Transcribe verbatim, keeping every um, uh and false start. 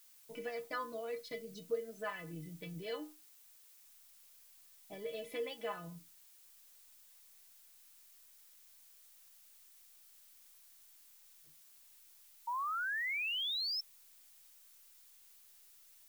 que vai até o norte ali de Buenos Aires, entendeu? Esse é legal.